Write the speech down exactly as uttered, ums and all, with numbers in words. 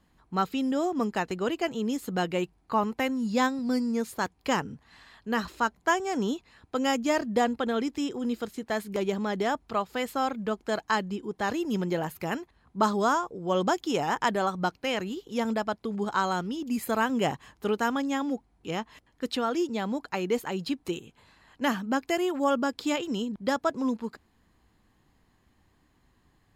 Mavindo mengkategorikan ini sebagai konten yang menyesatkan. Nah, faktanya nih, pengajar dan peneliti Universitas Gadjah Mada Profesor Doktor Adi Utarini menjelaskan bahwa Wolbachia adalah bakteri yang dapat tumbuh alami di serangga, terutama nyamuk ya, kecuali nyamuk Aedes aegypti. Nah, bakteri Wolbachia ini dapat melumpuhkan